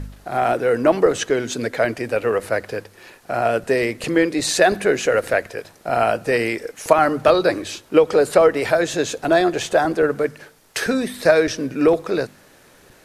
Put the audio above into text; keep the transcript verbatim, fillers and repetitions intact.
Uh, there are a number of schools in the county that are affected. Uh, the community centres are affected. Uh, the farm buildings, local authority houses, and I understand there are about two thousand local